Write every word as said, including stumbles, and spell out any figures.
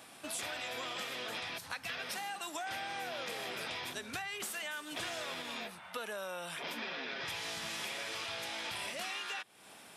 I gotta tell the world, they may say I'm dumb, but uh